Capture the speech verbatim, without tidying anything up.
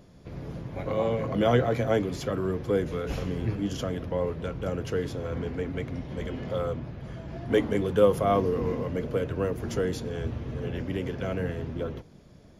Uh, I mean, I, I, can't, I ain't going to describe the real play, but I mean, we just trying to get the ball down to Trace and make make make make him um, make make Liddell foul or, or make a play at the rim for Trace, and, and we didn't get it down there, and we got.